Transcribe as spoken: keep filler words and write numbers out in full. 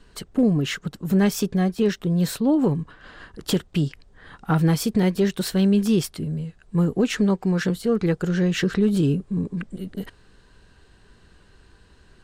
помощь, вот вносить надежду не словом «терпи», а вносить надежду своими действиями. Мы очень много можем сделать для окружающих людей.